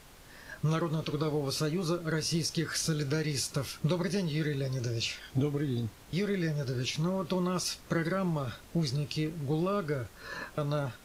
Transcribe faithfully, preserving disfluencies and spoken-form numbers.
Народно-трудового союза российских солидаристов. Добрый день, Юрий Леонидович. Добрый день. Юрий Леонидович, ну вот у нас программа «Узники ГУЛАГа», она